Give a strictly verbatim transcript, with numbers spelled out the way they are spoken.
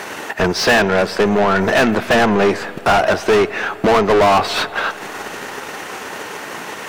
and Sandra as they mourn, and the families uh, as they mourn the loss